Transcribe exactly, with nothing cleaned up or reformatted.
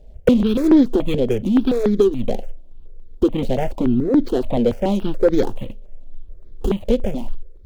El verano está lleno de brillo y de vida. Te cruzarás con muchos cuando salgas de viaje. Respétalas.